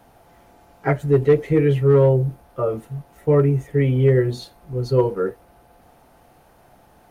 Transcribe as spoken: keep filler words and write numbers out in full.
After the dictator's rule of forty-three years was over.